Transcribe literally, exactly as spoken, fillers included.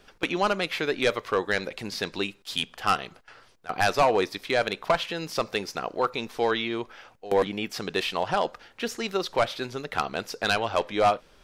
but you want to make sure that you have a program that can simply keep time. Now, as always, if you have any questions, something's not working for you, or you need some additional help, just leave those questions in the comments and I will help you out